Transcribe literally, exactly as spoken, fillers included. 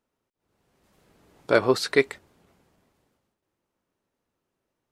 Ba host kick?